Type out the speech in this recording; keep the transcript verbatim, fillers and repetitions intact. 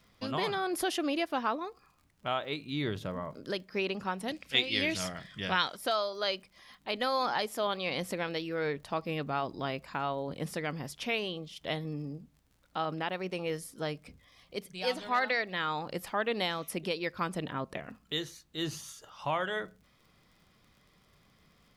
You've been on social media for how long? Uh, eight years around. Like creating content for eight, eight years? years? All right. Yeah. Wow. So like, I know I saw on your Instagram that you were talking about like how Instagram has changed and um, not everything is like, it's the it's harder now. It's harder now to get your content out there. It's, it's harder.